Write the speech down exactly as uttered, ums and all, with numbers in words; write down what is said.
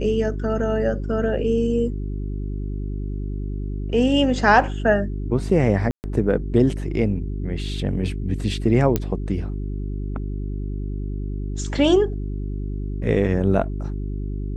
ايه يا ترى يا ترى ايه؟ ايه مش عارفة. بصي، هي حاجة تبقى بيلت ان، مش مش بتشتريها وتحطيها. سكرين. إيه لا.